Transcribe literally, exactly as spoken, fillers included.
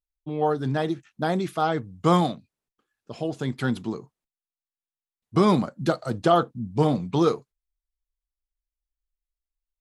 more than ninety, ninety-five, boom, the whole thing turns blue. Boom, a dark boom, blue.